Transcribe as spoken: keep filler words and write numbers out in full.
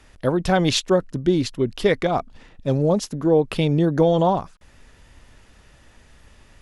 Every time he struck, the beast would kick up, and once the girl came near going off.